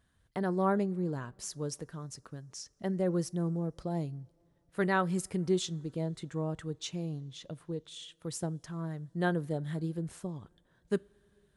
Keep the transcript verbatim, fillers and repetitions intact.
An alarming relapse was the consequence, and there was no more playing, for now his condition began to draw to a change of which, for some time, none of them had even thought. The